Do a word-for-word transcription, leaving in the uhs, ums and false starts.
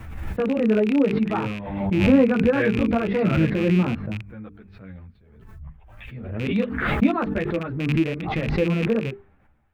Stagione della Juve si fa, il bene del campionato è tutta la Champions che è rimasta. Tendo a pensare che non sia vero. Io, io, io mi aspetto una smentita, cioè se non è vero che